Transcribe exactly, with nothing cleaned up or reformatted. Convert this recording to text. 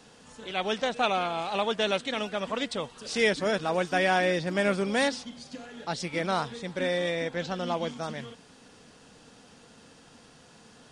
Y la vuelta está a la, a la vuelta de la esquina, nunca mejor dicho. Sí, eso es, la vuelta ya es en menos de un mes, así que nada, siempre pensando en la vuelta también.